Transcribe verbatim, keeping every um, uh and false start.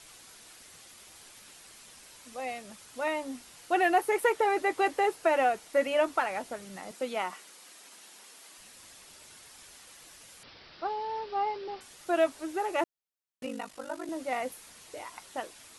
Bueno, bueno. Bueno, no sé exactamente cuánto es, pero te dieron para gasolina, eso ya. Oh, bueno, pero pues era gasolina, por lo menos ya es, ya, salvo.